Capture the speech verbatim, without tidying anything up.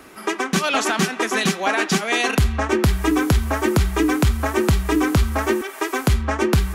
Todos los amantes del guaracha, a ver.